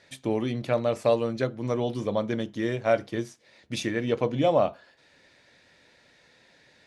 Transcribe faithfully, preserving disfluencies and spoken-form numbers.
doğru imkânlar sağlanacak. Bunlar olduğu zaman demek ki herkes bir şeyleri yapabiliyor ama